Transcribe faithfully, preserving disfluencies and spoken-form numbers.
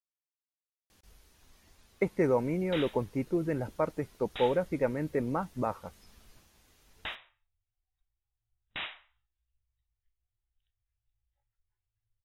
Este dominio lo constituyen las partes topográficamente más bajas.